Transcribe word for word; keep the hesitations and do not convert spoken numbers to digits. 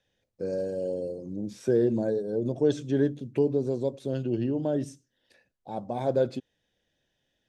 Não sei, mas eu não conheço direito todas as opções do Rio, mas a Barra da